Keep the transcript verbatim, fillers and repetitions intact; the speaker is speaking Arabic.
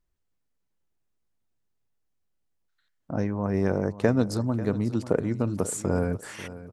ايوه، هي كانت زمن جميل تقريبا، بس